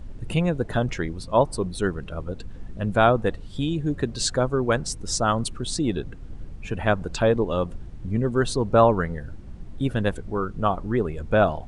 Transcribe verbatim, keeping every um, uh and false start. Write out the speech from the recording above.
The king of the country was also observant of it, and vowed that he who could discover whence the sounds proceeded should have the title of Universal Bell Ringer, even if it were not really a bell.